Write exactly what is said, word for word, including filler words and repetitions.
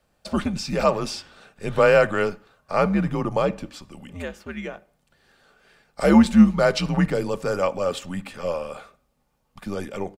and Cialis and Viagra, I'm going to go to my tips of the week. Yes, what do you got? I always do match of the week. I left that out last week uh, because I, I don't